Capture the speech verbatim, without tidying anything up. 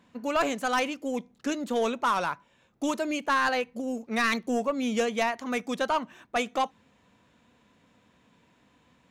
กูแล้วเห็นสไลด์ที่กูขึ้นโชว์หรือเปล่าล่ะกูจะมีตาอะไรกูงานกูก็มีเยอะแยะทำไมกูจะต้องไปก๊อป